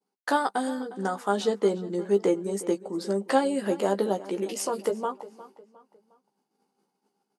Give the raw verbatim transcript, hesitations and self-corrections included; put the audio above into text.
Quand un enfant, j'ai des neveux, des nièces, des cousins, quand ils regardent la télé, ils sont tellement